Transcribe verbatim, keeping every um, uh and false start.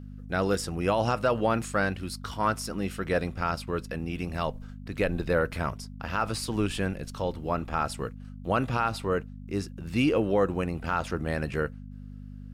Now listen, we all have that one friend who's constantly forgetting passwords and needing help to get into their accounts. I have a solution. It's called one password. one password is the award-winning password manager